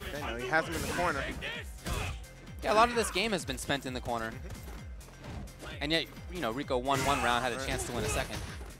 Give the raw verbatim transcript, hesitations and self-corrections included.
Okay, no, he has him in the corner. Yeah, a lot of this game has been spent in the corner. Mm-hmm. And yet, you know, Rico won one round, had a chance to win a second.